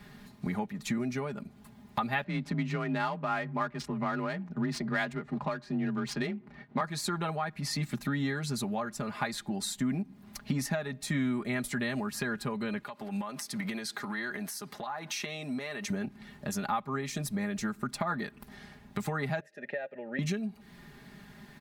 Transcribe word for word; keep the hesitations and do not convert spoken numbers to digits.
We hope that you enjoy them. I'm happy to be joined now by Marcus Lavarnway, a recent graduate from Clarkson University. Marcus served on Y P C for three years as a Watertown High School student. He's headed to Amsterdam or Saratoga in a couple of months to begin his career in supply chain management as an operations manager for Target. Before he heads to the Capital Region,